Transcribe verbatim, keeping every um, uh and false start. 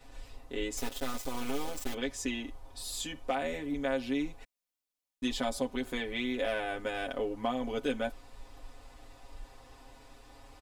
Et cette chanson-là, c'est vrai que c'est super imagé. Des chansons préférées à ma, aux membres de ma